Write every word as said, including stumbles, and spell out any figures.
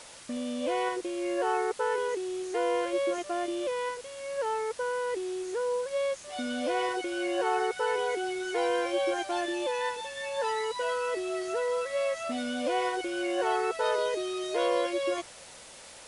Me and you are buddies, and my buddy and you are buddies. Oh yes, me and you are buddies, and my buddy and you are buddies. Oh yes, me and you are buddies, and my